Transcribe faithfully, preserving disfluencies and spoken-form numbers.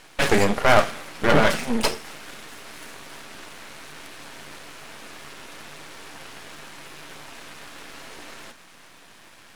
Again, crap. Go back.